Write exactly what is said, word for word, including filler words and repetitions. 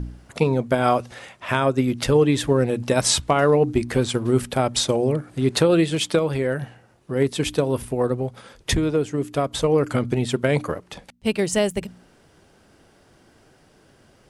Talking about how the utilities were in a death spiral because of rooftop solar. The utilities are still here. Rates are still affordable. Two of those rooftop solar companies are bankrupt. Picker says the